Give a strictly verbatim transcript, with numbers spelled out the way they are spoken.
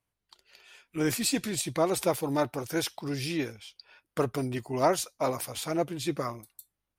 L'edifici principal està format per tres crugies perpendiculars a la façana principal.